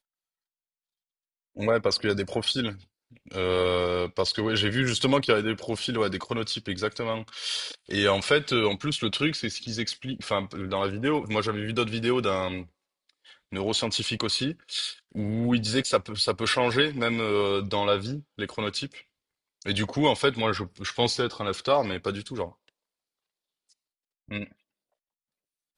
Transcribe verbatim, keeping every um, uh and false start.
Ouais, parce qu'il y a des profils. Euh, parce que ouais, j'ai vu justement qu'il y avait des profils, ouais, des chronotypes exactement. Et en fait, euh, en plus, le truc, c'est ce qu'ils expliquent. Enfin, dans la vidéo, moi j'avais vu d'autres vidéos d'un neuroscientifique aussi, où il disait que ça peut, ça peut changer même euh, dans la vie, les chronotypes. Et du coup, en fait, moi, je, je pensais être un lève-tard, mais pas du tout, genre. Mm.